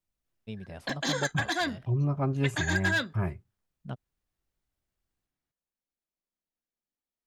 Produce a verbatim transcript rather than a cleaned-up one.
意味ではそんな感じだったんですね。そんな感じですね。はい。な